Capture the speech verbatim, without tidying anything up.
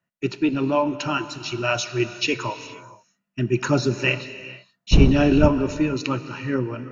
It's been a long time since she last read Chekhov, and because of that, she no longer feels like the heroine